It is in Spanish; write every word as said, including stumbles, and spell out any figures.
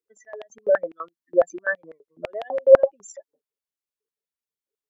muestra las imágenes, no, las imágenes no le dan ninguna pista.